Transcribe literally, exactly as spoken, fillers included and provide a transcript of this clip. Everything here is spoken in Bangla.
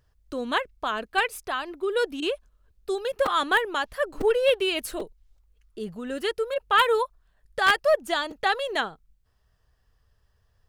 তোমার পার্কার স্টান্টগুলো দিয়ে তুমি তো আমার মাথা ঘুরিয়ে দিয়েছ! এগুলো যে তুমি পারো তা তো জানতামই না!